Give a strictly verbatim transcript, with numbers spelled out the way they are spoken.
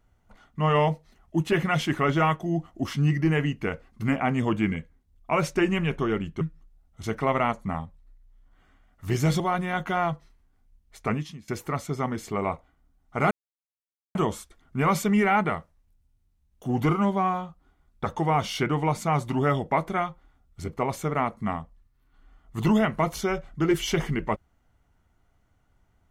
No jo, u těch našich ležáků už nikdy nevíte dne ani hodiny. Ale stejně mě to je líto, řekla vrátná. Vyzařová nějaká... Staniční sestra se zamyslela. Radost, měla jsem jí ráda. Kudrnová, taková šedovlasá z druhého patra? Zeptala se vrátná. V druhém patře byly všechny patra.